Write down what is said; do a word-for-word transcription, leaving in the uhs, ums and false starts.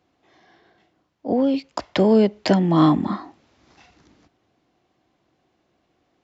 ой кто это мама